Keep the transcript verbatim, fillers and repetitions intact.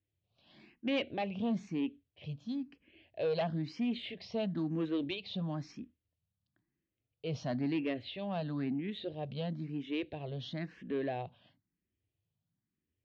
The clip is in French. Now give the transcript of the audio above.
Mais malgré ces critiques, euh, la Russie succède au Mozambique ce mois-ci. Et sa délégation à l'ONU sera bien dirigée par le chef de la